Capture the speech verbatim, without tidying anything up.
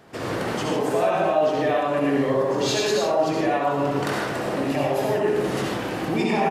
So for five dollars a gallon in New York, for six dollars a gallon in California. We have